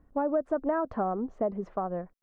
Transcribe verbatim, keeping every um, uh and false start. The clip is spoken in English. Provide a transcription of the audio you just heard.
"Why, what's up now, Tom?" said his father.